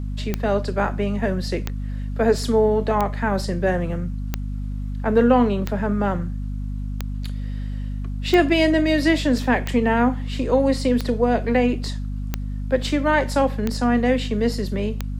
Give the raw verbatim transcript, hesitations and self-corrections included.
she felt about being homesick for her small, dark house in Birmingham, and the longing for her mum. She'll be in the musician's factory now. She always seems to work late, but she writes often, so I know she misses me.